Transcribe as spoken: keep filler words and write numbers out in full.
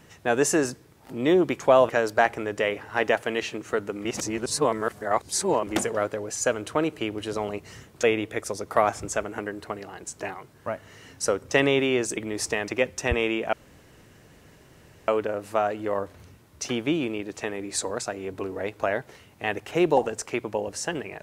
Now this is new B twelve because back in the day, high definition for the the that were out there was seven twenty p, which is only eighty pixels across and seven hundred twenty lines down. Right. So ten eighty is I G N U standard. To get ten eighty out, out of uh, your T V, you need a ten eighty source, that is a Blu-ray player, and a cable that's capable of sending it.